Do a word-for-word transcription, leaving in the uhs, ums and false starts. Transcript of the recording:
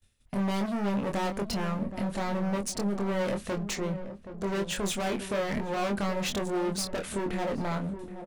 And then he went without the town, and found in midst of the way a fig tree, the which was right fair and well garnished of leaves, but fruit had it none.